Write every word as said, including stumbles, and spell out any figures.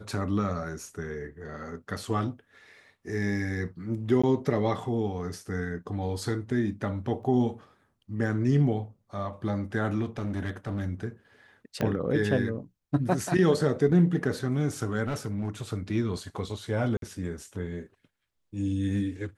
charla este, ah, casual. Eh, yo trabajo este, como docente y tampoco me animo a plantearlo tan directamente, Échalo, porque échalo. sí, o sea, tiene implicaciones severas en muchos sentidos, psicosociales y este, y eh,